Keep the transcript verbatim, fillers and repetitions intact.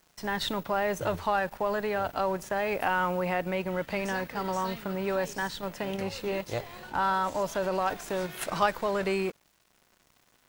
international players of higher quality, I, I would say. Um, we had Megan Rapinoe come along from the U S national team this year. Yep. Um, also the likes of high quality